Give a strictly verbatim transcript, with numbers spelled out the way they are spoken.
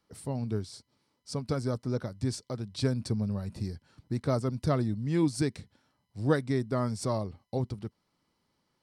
founders, sometimes you have to look at this other gentleman right here. Because I'm telling you, music, reggae, dancehall, out of the